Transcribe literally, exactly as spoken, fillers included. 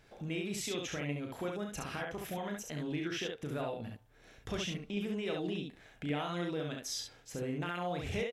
Navy SEAL training equivalent to high performance and leadership development, pushing even the elite beyond their limits so they not only hit